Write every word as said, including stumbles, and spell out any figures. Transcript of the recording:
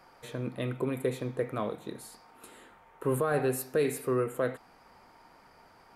and communication technologies, provide a space for reflection